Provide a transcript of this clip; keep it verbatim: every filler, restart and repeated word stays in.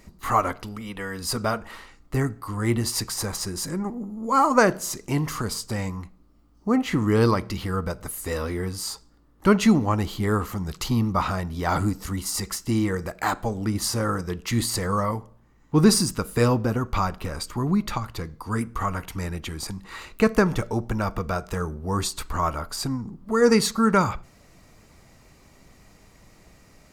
product leaders about their greatest successes. And while that's interesting, wouldn't you really like to hear about the failures? Don't you want to hear from the team behind Yahoo three sixty or the Apple Lisa or the Juicero? Well, this is the Fail Better podcast, where we talk to great product managers and get them to open up about their worst products and where they screwed up.